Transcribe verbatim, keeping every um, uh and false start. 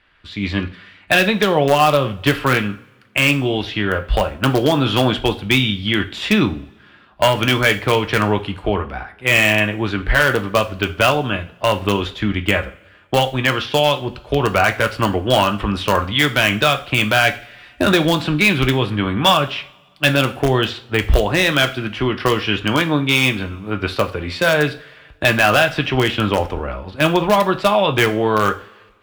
season. And I think there are a lot of different angles here at play. Number one, this is only supposed to be year two of a new head coach and a rookie quarterback. And it was imperative about the development of those two together. Well, we never saw it with the quarterback. That's number one. From the start of the year, banged up, came back. You know, they won some games, but he wasn't doing much. And then, of course, they pull him after the two atrocious New England games and the stuff that he says. And now that situation is off the rails. And with Robert Saleh, there were